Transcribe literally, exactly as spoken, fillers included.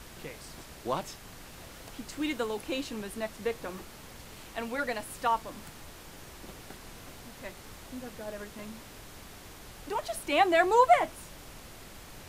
case. What? He tweeted the location of his next victim, and we're gonna stop him. Okay, I think I've got everything. Don't just stand there, move it!